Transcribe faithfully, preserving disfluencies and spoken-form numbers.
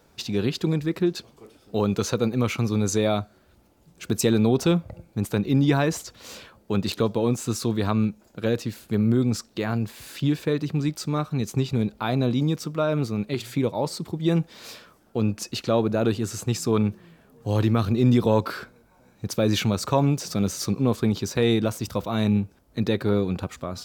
richtige Richtung entwickelt. Und das hat dann immer schon so eine sehr spezielle Note, wenn es dann Indie heißt. Und ich glaube, bei uns ist es so, wir haben relativ, wir mögen es gern, vielfältig Musik zu machen, jetzt nicht nur in einer Linie zu bleiben, sondern echt viel auch auszuprobieren. Und ich glaube, dadurch ist es nicht so ein, oh, die machen Indie-Rock, jetzt weiß ich schon, was kommt, sondern es ist so ein unaufdringliches, hey, lass dich drauf ein, entdecke und hab Spaß.